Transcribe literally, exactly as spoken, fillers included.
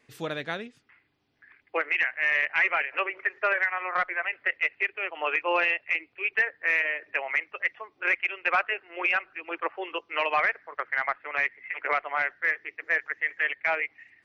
fuera de Cádiz? Pues mira, eh, hay varios. No voy a intentar ganarlo rápidamente. Es cierto que, como digo en, en Twitter, eh, de momento esto requiere un debate muy amplio, muy profundo. No lo va a haber, porque al final va a ser una decisión que va a tomar el, el, el presidente del Cádiz